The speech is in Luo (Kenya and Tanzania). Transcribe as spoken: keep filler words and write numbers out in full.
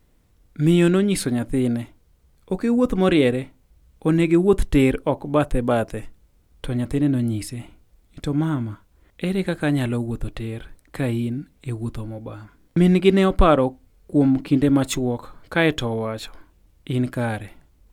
Miyo nonyiso nyathine, "Ok iwuoth moriere, onego iwuoth tir ok bathe bathe." To nyathine nonyise, "To mama, ere kaka anyalo wuotho tir ka in e wuotho mobam?" Min gi ne oparo kuom kinde machuok, kae to owacho, "In kare."